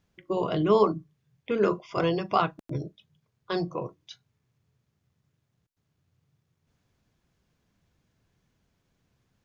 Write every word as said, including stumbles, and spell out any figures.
go alone to look for an apartment, unquote.